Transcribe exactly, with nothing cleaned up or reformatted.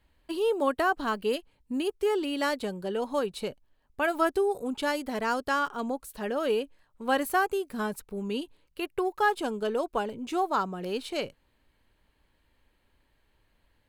અહીં મોટાભાગે નિત્ય લીલા જંગલો હોય છે, પણ વધુ ઊંચાઈ ધરાવતા અમુક સ્થળોએ વરસાદી ઘાસભૂમિ કે ટૂંકા જંગલો પણ જોવા મળે છે.